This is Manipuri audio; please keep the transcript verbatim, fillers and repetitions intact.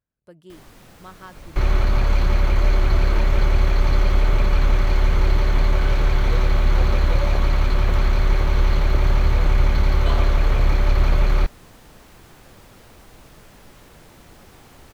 ꯄꯒꯤ ꯃꯍꯥꯛꯀꯤ